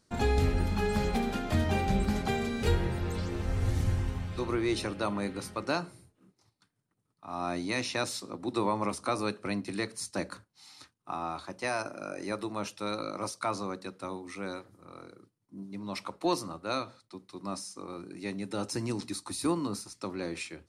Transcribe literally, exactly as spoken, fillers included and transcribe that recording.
Добрый вечер, дамы и господа. Я сейчас буду вам рассказывать про интеллект стек. Хотя я думаю, что рассказывать это уже немножко поздно, да? Тут у нас я недооценил дискуссионную составляющую.